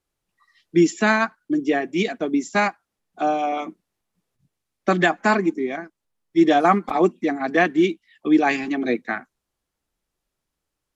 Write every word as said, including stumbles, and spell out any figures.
bisa menjadi atau bisa uh, terdaftar gitu ya di dalam PAUD yang ada di wilayahnya mereka.